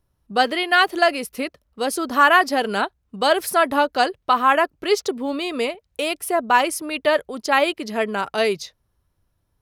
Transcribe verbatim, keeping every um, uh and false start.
बद्रीनाथ लग स्थित वसुधारा झरना बर्फसँ ढँकल पहाड़क पृष्ठभूमिमे एक सए बाइस मीटर ऊँचाईक झरना अछि।